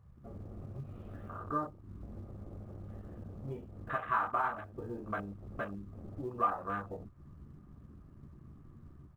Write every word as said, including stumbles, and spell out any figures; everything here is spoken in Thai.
ก็มีขาดขาดบ้างนะคือมันมันวุ่นวายมากผม